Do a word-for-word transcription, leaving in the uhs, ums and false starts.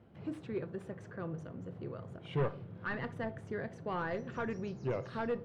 history of the sex chromosomes, if you will. So sure. I'm X X, you're X Y. How did we? Yes. How did